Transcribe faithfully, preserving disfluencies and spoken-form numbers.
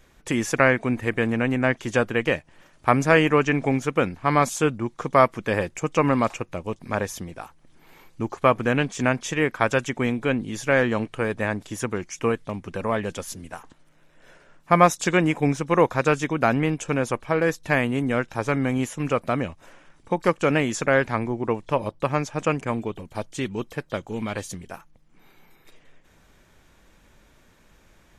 이스라엘군 대변인은 이날 기자들에게 밤사이 이루어진 공습은 하마스 누크바 부대에 초점을 맞췄다고 말했습니다. 누크바 부대는 지난 칠 일 가자지구 인근 이스라엘 영토에 대한 기습을 주도했던 부대로 알려졌습니다. 하마스 측은 이 공습으로 가자지구 난민촌에서 팔레스타인인 열다섯 명이 숨졌다며 폭격전에 이스라엘 당국으로부터 어떠한 사전 경고도 받지 못했다고 말했습니다.